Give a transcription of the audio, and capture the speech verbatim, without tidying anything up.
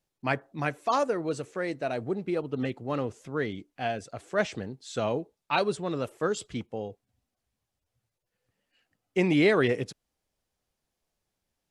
My my father was afraid that I wouldn't be able to make one oh three as a freshman, so I was one of the first people in the area. It's